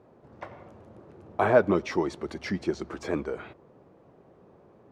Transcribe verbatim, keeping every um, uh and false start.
I had no choice but to treat you as a pretender.